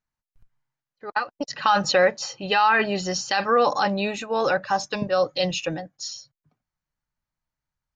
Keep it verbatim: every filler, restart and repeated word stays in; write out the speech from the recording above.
Throughout his concerts, Jahr uses several unusual or custom-built instruments.